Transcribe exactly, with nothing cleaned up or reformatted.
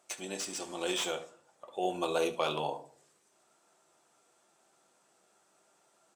communities of Malaysia are all Malay by law.